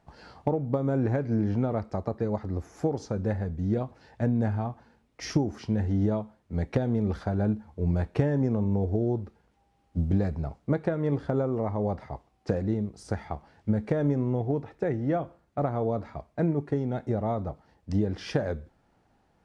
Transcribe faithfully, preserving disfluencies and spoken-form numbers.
ربما لهاد اللجنه راه تعطات لها واحد الفرصه ذهبيه انها تشوف شنو هي مكامن الخلل ومكامن النهوض بلادنا. مكامن الخلل راها واضحه، التعليم، الصحه. مكامن النهوض حتى هي راها واضحه، انه كاينه اراده ديال الشعب